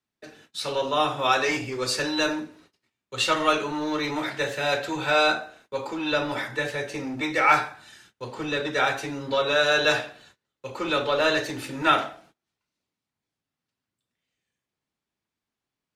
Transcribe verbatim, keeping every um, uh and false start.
صلى الله عليه وسلم وشر الأمور محدثاتها وكل محدثة بدعة وكل بدعة ضلالة وكل ضلالة في النار.